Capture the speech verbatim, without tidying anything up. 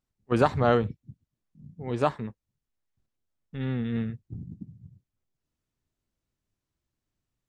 وزحمة أوي. وزحمة. امم